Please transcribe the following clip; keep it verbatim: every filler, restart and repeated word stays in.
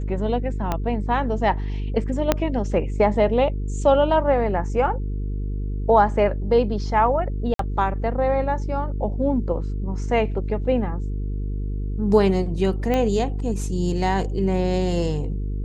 Es que eso es lo que estaba pensando, o sea, es que eso es lo que no sé, si hacerle solo la revelación o hacer baby shower y aparte revelación o juntos, no sé, ¿tú qué opinas? Bueno, yo creería que sí la, le,